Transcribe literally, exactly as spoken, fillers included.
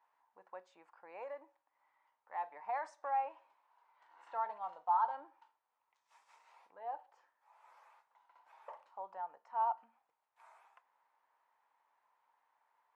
with what you've created. Grab your hairspray, starting on the bottom, lift, hold down the top,